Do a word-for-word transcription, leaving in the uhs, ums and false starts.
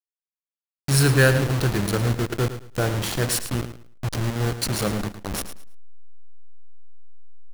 Diese werden unter dem Sammelbegriff Daniszewski-Interviewe zusammengefasst.